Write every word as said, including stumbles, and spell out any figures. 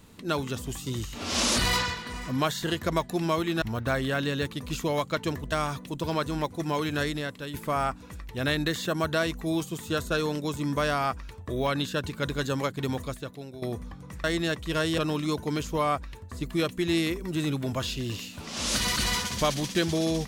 na ujasusi. Mashirika makumi mawili na madai yale yalihakikishwa wakati wa mkutano kutoka majimbo makumi mawili na ine ya taifa yanaendesha madai kuhusu siasa ya uongozi mbaya wa nishati katika Jamhuri ya Kidemokrasia ya Kongo. Aina ya kiraia uliokomeshwa siku ya pili mjini Lubumbashi. Pa Butembo,